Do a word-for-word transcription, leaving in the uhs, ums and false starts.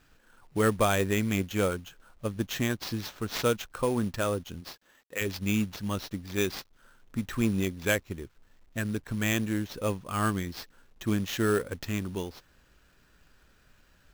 whereby they may judge of the chances for such co-intelligence as needs must exist between the executive and the commanders of armies to ensure attainable